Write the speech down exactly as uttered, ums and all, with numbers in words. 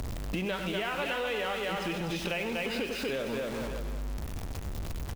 die nach jahrelanger Jagd inzwischen streng geschützt werden.